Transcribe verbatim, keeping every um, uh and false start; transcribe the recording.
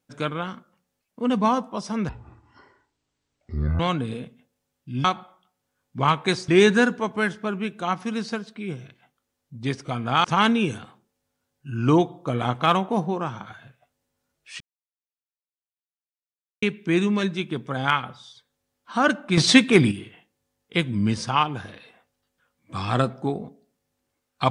करना उन्हें बहुत पसंद है। उन्होंने वहां के लेदर पपेट्स पर भी काफी रिसर्च की है, जिसका लाभ स्थानीय लोक कलाकारों को हो रहा है। श्री पेरुमल जी के प्रयास हर किसी के लिए एक मिसाल है। भारत को